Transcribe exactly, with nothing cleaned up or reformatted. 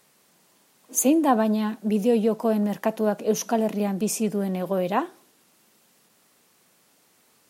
Zein da, baina, bideo-jokoen merkatuak Euskal Herrian bizi duen egoera?